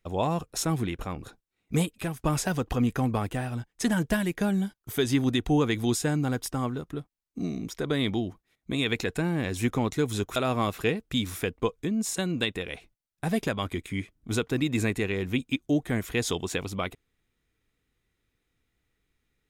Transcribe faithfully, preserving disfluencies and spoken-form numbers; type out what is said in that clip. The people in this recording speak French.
avoir sans vous les prendre. Mais quand vous pensez à votre premier compte bancaire, tu sais, dans le temps à l'école, là, vous faisiez vos dépôts avec vos scènes dans la petite enveloppe. Là. Hum, c'était bien beau. Mais avec le temps, ce vieux compte-là vous a coûté alors en frais, puis vous ne faites pas une scène d'intérêt. Avec la Banque Q, vous obtenez des intérêts élevés et aucun frais sur vos services bancaires.